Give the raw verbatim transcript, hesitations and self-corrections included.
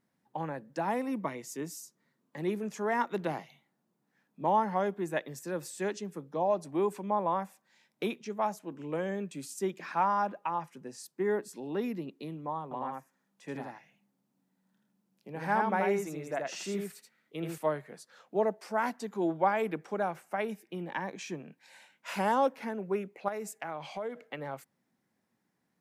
on a daily basis and even throughout the day. My hope is that instead of searching for God's will for my life, each of us would learn to seek hard after the Spirit's leading in my life today. You know, how amazing is that shift in focus? What a practical way to put our faith in action. How can we place our hope and our